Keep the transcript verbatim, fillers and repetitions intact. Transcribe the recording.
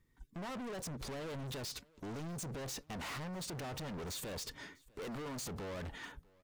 Marby lets him play and he just leans a bit and hammers the dart in with his fist. It ruins the board.